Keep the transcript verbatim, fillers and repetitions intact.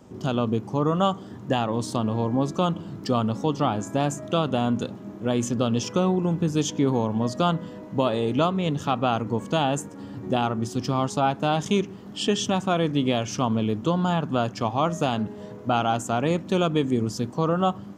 مبتلا به کرونا در استان هرمزگان جان خود را از دست دادند. رئیس دانشگاه علوم پزشکی هرمزگان با اعلام این خبر گفته است در بیست و چهار ساعت اخیر شش نفر دیگر شامل دو مرد و چهار زن بر اثر ابتلا به ویروس کرونا